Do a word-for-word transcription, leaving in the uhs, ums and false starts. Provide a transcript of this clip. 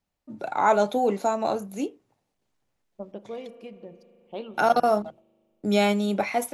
على طول، فاهمة قصدي؟ طب ده كويس جدا، حلو. اه، يعني بحس